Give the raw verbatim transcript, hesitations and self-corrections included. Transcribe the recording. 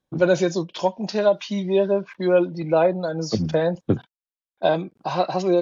wenn das jetzt so Trockentherapie wäre für die Leiden eines Fans, ähm, hast du ja